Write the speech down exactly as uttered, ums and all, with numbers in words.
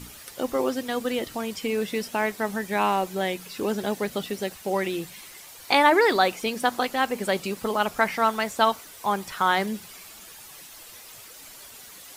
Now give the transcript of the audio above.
Oprah was a nobody at twenty-two. She was fired from her job. Like, she wasn't Oprah until she was like forty. And I really like seeing stuff like that because I do put a lot of pressure on myself on time.